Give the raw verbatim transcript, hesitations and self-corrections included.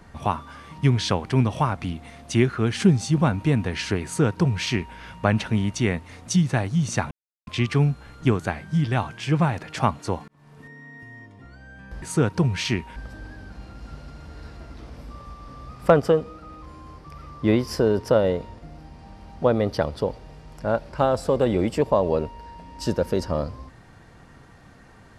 画，用手中的画笔结合瞬息万变的水色动势，完成一件既在意想之中又在意料之外的创作。色动势。范曾有一次在外面讲座，啊，他说的有一句话我记得非常